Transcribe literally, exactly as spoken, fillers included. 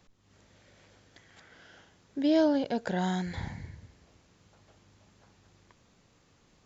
белый экран